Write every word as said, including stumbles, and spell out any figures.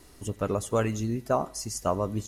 Per la sua rigidità si stava avvicinando.